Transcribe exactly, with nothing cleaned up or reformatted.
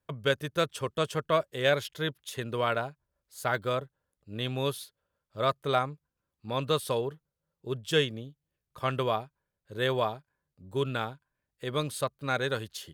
ବ୍ୟତୀତ ଛୋଟ ଛୋଟ ଏୟାରଷ୍ଟ୍ରିପ୍ ଛିନ୍ଦୱାଡା, ସାଗର, ନିମୁସ, ରତଲାମ, ମନ୍ଦସୌର, ଉଜ୍ଜୟିନୀ, ଖଣ୍ଡୱା, ରେୱା, ଗୁନା ଏବଂ ସତ୍ନାରେ ରହିଛି ।